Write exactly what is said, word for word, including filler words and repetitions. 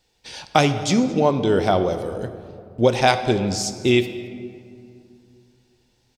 I do wonder, however, what happens if